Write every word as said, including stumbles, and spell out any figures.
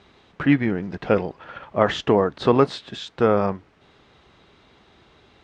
previewing the title are stored. So let's just um,